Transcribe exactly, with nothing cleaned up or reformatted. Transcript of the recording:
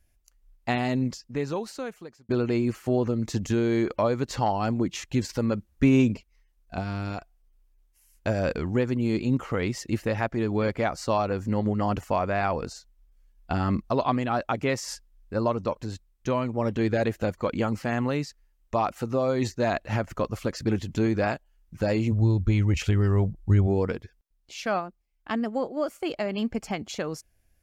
And there's also flexibility for them to do overtime, which gives them a big uh, uh, revenue increase if they're happy to work outside of normal nine to five hours. Um, I mean, I, I guess a lot of doctors don't want to do that if they've got young families, but for those that have got the flexibility to do that, they will be richly re- rewarded. Sure. And what, what's the earning potentials?